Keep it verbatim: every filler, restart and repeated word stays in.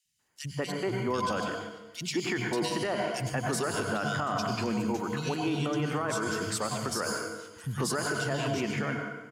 that fit your budget. Get your quote today at Progressive dot com to join the over twenty-eight million drivers who trust Progressive. Progressive Casualty Insurance.